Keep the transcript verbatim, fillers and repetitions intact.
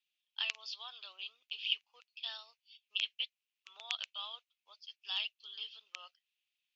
I was wondering if you could tell me a bit more about what's it like to live and work.